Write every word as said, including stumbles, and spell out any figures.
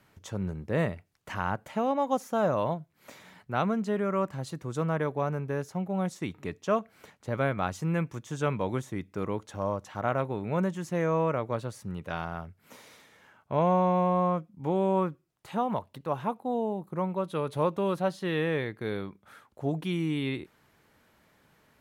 쳤는데 다 태워 먹었어요. 남은 재료로 다시 도전하려고 하는데 성공할 수 있겠죠? 제발 맛있는 부추전 먹을 수 있도록 저 잘하라고 응원해주세요. 라고 하셨습니다. 어, 뭐, 태워 먹기도 하고 그런 거죠. 저도 사실 그 고기